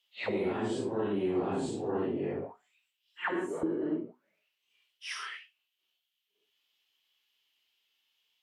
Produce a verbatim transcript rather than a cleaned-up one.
I'm supporting you. I'm supporting you.